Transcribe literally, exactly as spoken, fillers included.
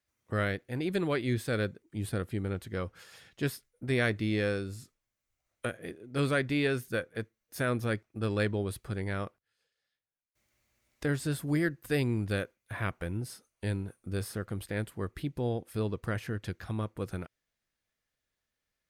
Right. And even what you said, at, you said a few minutes ago, just the ideas, uh, those ideas that it sounds like the label was putting out. There's this weird thing that happens in this circumstance where people feel the pressure to come up with an